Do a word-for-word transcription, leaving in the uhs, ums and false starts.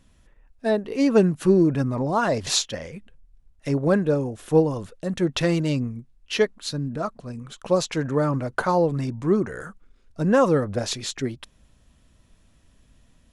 And even food in the live state, a window full of entertaining chicks and ducklings clustered round a colony brooder, another of Vesey Street.